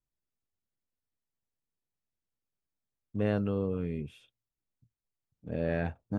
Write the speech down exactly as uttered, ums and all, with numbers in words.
Menos. É.